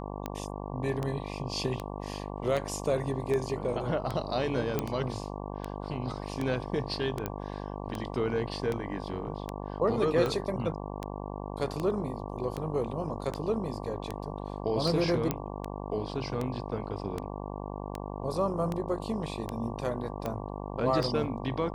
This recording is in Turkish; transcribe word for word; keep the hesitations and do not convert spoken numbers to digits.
Benim şey rockstar gibi gezecek adam. Aynen yani Max Max yine şeyde birlikte oynayan kişiler de geziyorlar. Bu arada Orada gerçekten da, kat, katılır mıyız? Lafını böldüm ama katılır mıyız gerçekten? Olsa Ona şu an bir... olsa şu an cidden katılırım. O zaman ben bir bakayım bir şeyden internetten. Bence sen bir bak.